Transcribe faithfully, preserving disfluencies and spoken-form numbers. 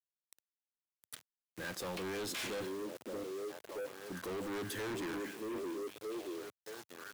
That's all there is to the gold-ribbed terrier.